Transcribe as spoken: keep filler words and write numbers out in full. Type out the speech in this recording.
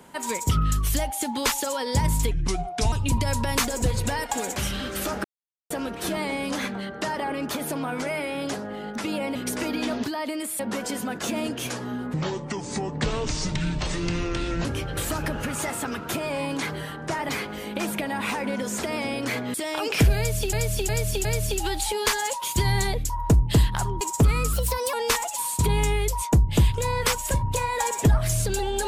Fabric, flexible, so elastic. But don't you dare bend the bitch backwards. Fuck, I'm a king. Bow down and kiss on my ring. Being spitting up blood in this bitch is my kink. What the fuck else do you think? Fuck a princess, I'm a king. Bow down, it's gonna hurt, it'll sting. I'm crazy, crazy, crazy, crazy, but you like that. I'm dancing on your nightstand. Never forget I blossom in the